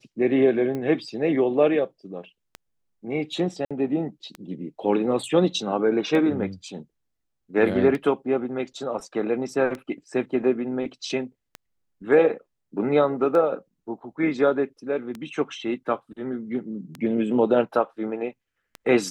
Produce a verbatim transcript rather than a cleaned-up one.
gittikleri yerlerin hepsine yollar yaptılar. Niçin? Sen dediğin gibi koordinasyon için, haberleşebilmek hmm. için, vergileri evet. toplayabilmek için, askerlerini sevk, sevk edebilmek için ve bunun yanında da hukuku icat ettiler ve birçok şeyi takvimi, günümüz modern takvimini